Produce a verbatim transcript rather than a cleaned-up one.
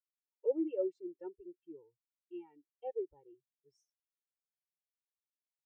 over the ocean dumping fuel, and everybody was